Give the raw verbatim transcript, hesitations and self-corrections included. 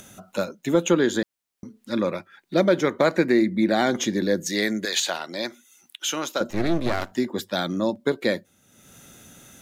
Ti faccio l'esempio. Allora, la maggior parte dei bilanci delle aziende sane sono stati rinviati quest'anno perché